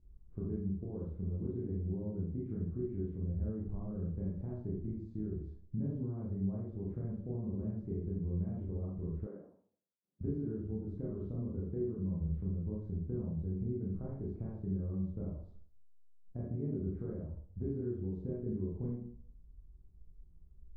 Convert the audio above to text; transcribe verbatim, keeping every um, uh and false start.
Forbidden Forest from the Wizarding World and featuring creatures from the Harry Potter and Fantastic Beasts series. Mesmerizing lights will transform the landscape into a magical outdoor trail. Visitors will discover some of their favorite moments from the books and films and can even practice casting their own spells. At the end of the trail, visitors will step into a quaint